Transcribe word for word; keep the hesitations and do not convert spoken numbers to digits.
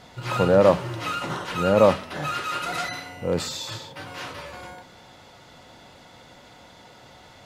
この野郎。この野郎。よし。